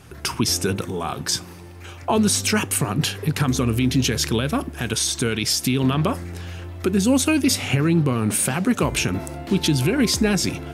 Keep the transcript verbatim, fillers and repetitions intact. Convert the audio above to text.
twisted lugs. On the strap front, it comes on a vintage Esker leather and a sturdy steel number, but there's also this herringbone fabric option, which is very snazzy.